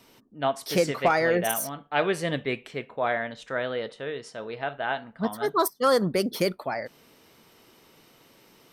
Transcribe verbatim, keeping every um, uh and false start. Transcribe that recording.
Not specifically kid choirs. That one. I was in a big kid choir in Australia too, so we have that in common. What's with Australian big kid choir?